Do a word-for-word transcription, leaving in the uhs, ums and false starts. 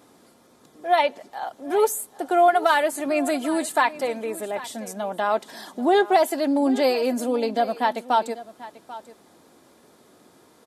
Right. Uh, Bruce, the coronavirus remains a huge factor in these elections, no doubt. Will President Moon Jae-in's ruling Democratic Party...